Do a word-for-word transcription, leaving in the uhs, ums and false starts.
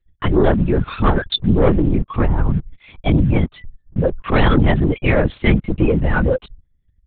I love your heart more than your crown, and yet the crown has an air of sanctity about it.